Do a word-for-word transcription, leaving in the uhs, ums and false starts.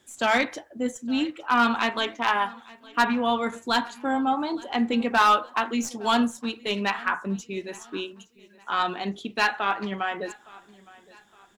start this week, um, I'd like to have you all reflect for a moment and think about at least one sweet thing that happened to you this week, um, and keep that thought in your mind as